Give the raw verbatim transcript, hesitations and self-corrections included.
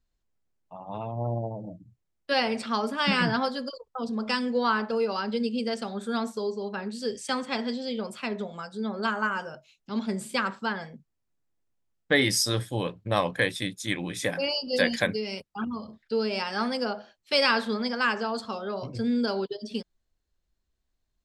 哦，对，炒菜呀、然后就各种还有什么干锅啊都有啊，就你可以在小红书上搜搜，反正就是香菜，它就是一种菜种嘛，就是那种辣辣的，然后很下饭。贝师傅，那我可以去记录一下，对再看。对对，然后对呀、然后那个费大厨的那个辣椒炒肉，真的我觉得挺